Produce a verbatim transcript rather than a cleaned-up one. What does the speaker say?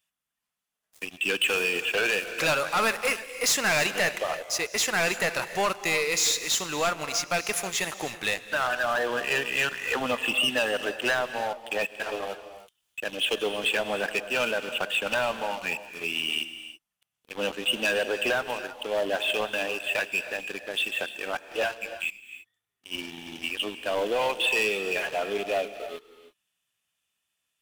veintiocho de febrero. Claro, a ver, es una garita de, es una garita de transporte, es, es un lugar municipal, ¿qué funciones cumple? No, no, es, es, es una oficina de reclamo que ha estado, o sea, nosotros cuando llevamos la gestión la refaccionamos este, y es una oficina de reclamos de toda la zona esa que está entre calle San Sebastián y, y Ruta O doce, a la vera de